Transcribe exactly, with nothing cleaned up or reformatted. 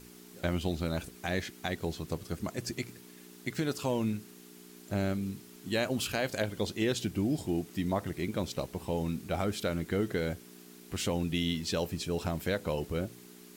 Amazon zijn echt eikels wat dat betreft. Maar het, ik, ik vind het gewoon... Um, jij omschrijft eigenlijk als eerste doelgroep die makkelijk in kan stappen. Gewoon de huistuin- en keukenpersoon die zelf iets wil gaan verkopen.